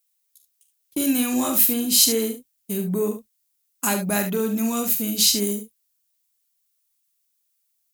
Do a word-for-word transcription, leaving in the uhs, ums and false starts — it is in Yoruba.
Kí ni wọ́n fi ń ṣe ègbò? Àgbàdo ni wọ́n fi ń ṣe.